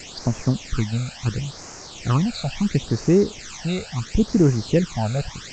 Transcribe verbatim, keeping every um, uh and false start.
extension plugin Add-on. Alors une extension, qu'est-ce que c'est? C'est un petit logiciel qu'on va mettre